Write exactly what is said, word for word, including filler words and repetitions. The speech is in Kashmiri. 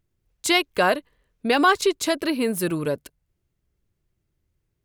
چیک کر مے ما چِھ چھٔترِ ہٕنز ضرورت ۔